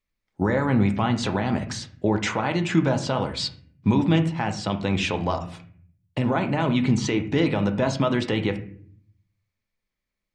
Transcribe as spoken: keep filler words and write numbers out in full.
Rare and refined ceramics, or tried and true bestsellers, Movement has something she'll love. And right now you can save big on the best Mother's Day gift.